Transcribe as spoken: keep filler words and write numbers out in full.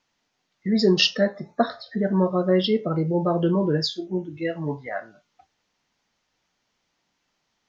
Luisenstadt est particulièrement ravagée par les bombardements de la Seconde Guerre mondiale.